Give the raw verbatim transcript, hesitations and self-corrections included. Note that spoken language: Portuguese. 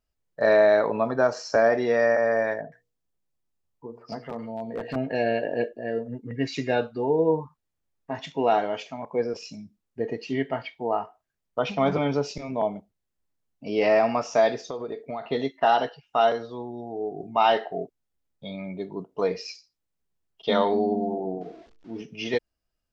É, o nome da série é. Putz, como é que é o nome? É, um é- é- é um investigador particular, eu acho que é uma coisa assim. Detetive particular. Eu acho que é mais ou menos assim o nome. E é uma série sobre com aquele cara que faz o, o Michael em The Good Place, que é Hum, o, o diretor.